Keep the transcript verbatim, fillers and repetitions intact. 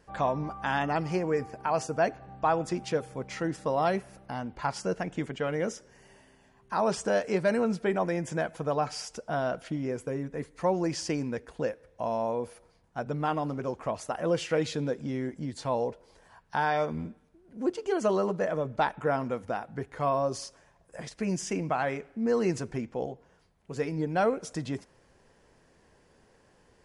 Com, and I'm here with Alistair Begg, Bible teacher for Truth for Life and pastor. Thank you for joining us. Alistair, if anyone's been on the internet for the last uh, few years, they, they've probably seen the clip of uh, the man on the middle cross, that illustration that you, you told. Um, would you give us a little bit of a background of that? Because it's been seen by millions of people. Was it in your notes? Did you...